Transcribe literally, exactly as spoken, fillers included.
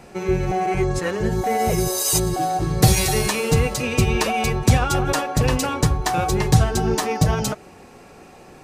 चलते मेरे ये गीत याद रखना कभी अलविदा।